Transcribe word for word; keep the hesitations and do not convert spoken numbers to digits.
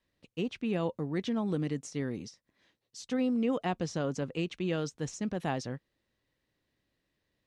H B O Original Limited Series. Stream new episodes of H B O's The Sympathizer